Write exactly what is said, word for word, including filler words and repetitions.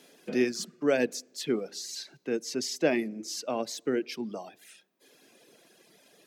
It is bread to us that sustains our spiritual life.